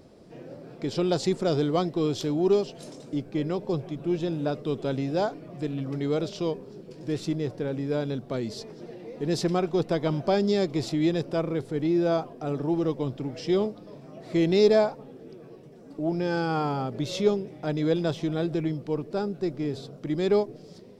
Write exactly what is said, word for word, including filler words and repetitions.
que son las cifras del Banco de Seguros y que no constituyen la totalidad del universo de siniestralidad en el país. En ese marco, esta campaña, que si bien está referida al rubro construcción, genera una visión a nivel nacional de lo importante que es, primero,